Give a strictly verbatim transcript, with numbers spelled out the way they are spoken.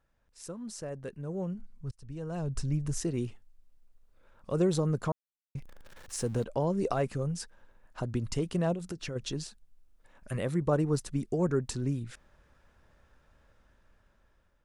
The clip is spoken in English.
Some said that no one was to be allowed to leave the city. Others, on the contrary, said that all the icons had been taken out of the churches and everybody was to be ordered to leave.